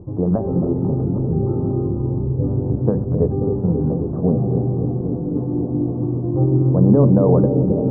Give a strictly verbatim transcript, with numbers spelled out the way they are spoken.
The investigation continues. The search for this seems to be twin. When you don't know where to begin,